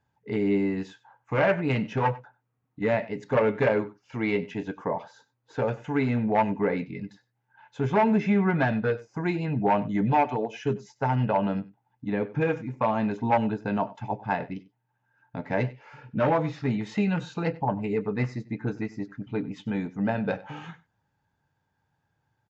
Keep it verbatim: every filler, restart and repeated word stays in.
is for every inch up, yeah, it's got to go three inches across. So a three in one gradient. So as long as you remember three in one, your model should stand on them, you know, perfectly fine as long as they're not top heavy. Okay, now obviously you've seen them slip on here, but this is because this is completely smooth. Remember,